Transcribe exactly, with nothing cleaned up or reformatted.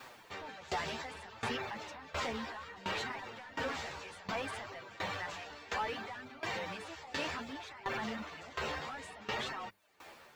को बचाने का सबसे अच्छा तरीका हमेशा एग्जाम लोड करते समय सतर्क रहना है और एग्जाम लोड करने से पहले हमेशा अपनी और समीक्षाओं